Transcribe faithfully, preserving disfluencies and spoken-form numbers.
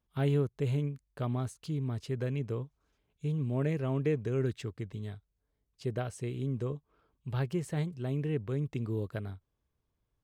ᱟᱭᱳ, ᱛᱮᱦᱮᱧ ᱠᱟᱢᱥᱠᱤ ᱢᱟᱪᱮᱫᱟᱹᱱᱤ ᱫᱚ ᱤᱧ ᱢᱚᱬᱮ ᱨᱟᱣᱩᱱᱰᱼᱮ ᱫᱟᱹᱲ ᱚᱪᱚ ᱠᱤᱫᱤᱧᱟ ᱪᱮᱫᱟᱜ ᱥᱮ ᱤᱧ ᱫᱚ ᱵᱷᱟᱜᱮ ᱥᱟᱹᱦᱤᱫ ᱞᱟᱭᱤᱱ ᱨᱮ ᱵᱟᱹᱧ ᱛᱤᱸᱜᱩ ᱟᱠᱟᱱᱟ ᱾